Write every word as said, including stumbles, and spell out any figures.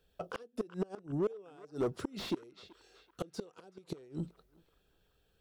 I did not realize and appreciate until I became